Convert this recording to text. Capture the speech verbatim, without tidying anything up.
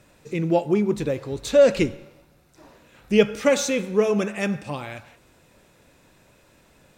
in what we would today call Turkey. The oppressive Roman Empire